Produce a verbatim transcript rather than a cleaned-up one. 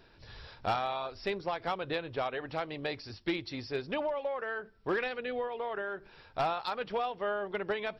Uh, seems like Ahmadinejad, every time he makes a speech, he says, New World Order. We're going to have a New World Order. Uh, I'm a twelver. I'm going to bring up